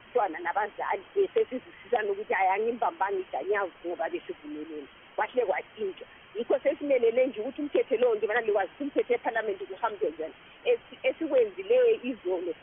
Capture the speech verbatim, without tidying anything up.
swana nabazali sesizisizana ukuthi ayangimbambangisa nyawo ngoba besivumelene kwahle kwathinjwa yikho sesimelele nje ukuthi umthetho lo nje bana likwazi umthetho eParliament kuhambe njani esikwenzileyo izolo